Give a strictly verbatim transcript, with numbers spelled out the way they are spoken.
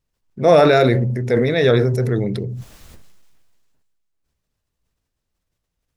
No, dale, dale, termina y ahorita te pregunto.